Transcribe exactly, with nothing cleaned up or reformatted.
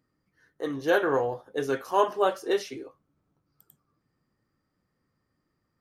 in general, is a complex issue.